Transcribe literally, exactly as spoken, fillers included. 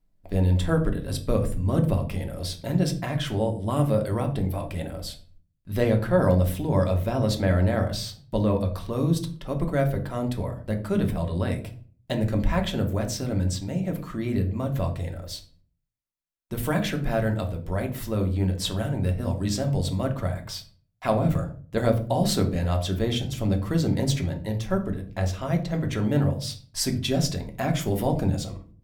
been interpreted as both mud volcanoes and as actual lava-erupting volcanoes. They occur on the floor of Valles Marineris, below a closed topographic contour that could have held a lake, and the compaction of wet sediments may have created mud volcanoes. The fracture pattern of the bright flow unit surrounding the hill resembles mud cracks. However, there have also been observations from the CRISM instrument interpreted as high-temperature minerals, suggesting actual volcanism.